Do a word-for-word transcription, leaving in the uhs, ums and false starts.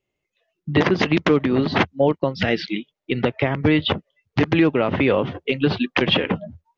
This is reproduced more concisely in the Cambridge Bibliography of English Literature.